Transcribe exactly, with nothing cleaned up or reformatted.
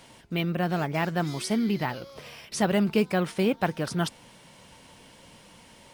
membre de la llar de mossèn Vidal. Sabrem què cal fer perquè els nostres